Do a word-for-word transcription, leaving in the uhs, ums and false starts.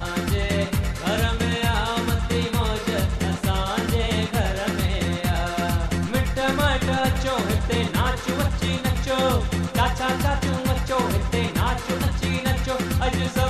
नाचो नची नचो चाचा चाचू नचो हिते नाचो नची नचो अज सब